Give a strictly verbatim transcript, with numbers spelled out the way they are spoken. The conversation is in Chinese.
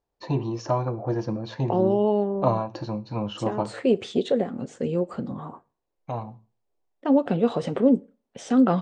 脆皮烧肉或者什么脆皮啊、哦，这种这种说加法。脆皮这两个字也有可能哈，嗯，但我感觉好像不用香港。